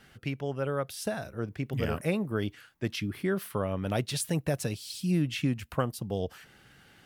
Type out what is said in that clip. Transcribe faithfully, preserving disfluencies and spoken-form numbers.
people that are upset or the people that yeah. are angry that you hear from. And I just think that's a huge, huge principle.